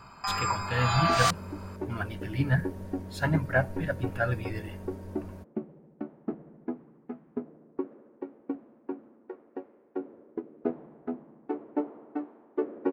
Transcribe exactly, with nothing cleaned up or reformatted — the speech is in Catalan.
Els que contenen nitre, com la nitelina, s'han emprat per a pintar el vidre.